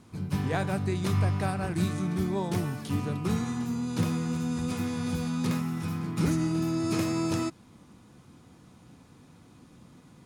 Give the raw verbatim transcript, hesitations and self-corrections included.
やがて豊かなリズムを刻む。